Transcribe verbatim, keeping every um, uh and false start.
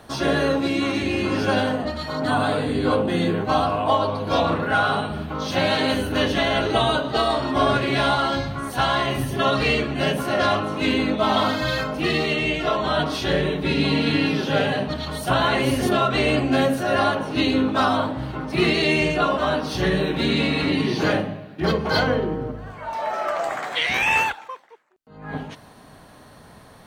się wirze, mają wyrwa od gora, przez jezioro do morza, sajstwo winne zradliwa, ty do macie wirze, sajstwo winne zradliwa, ty do macie wirze. Juhej!